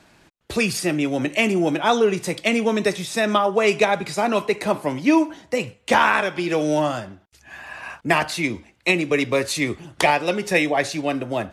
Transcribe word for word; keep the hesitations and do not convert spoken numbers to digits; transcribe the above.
Please send me a woman, any woman. I'll literally take any woman that you send my way, God, because I know if they come from you, they gotta be the one. Not you, anybody but you. God, let me tell you why she one to one.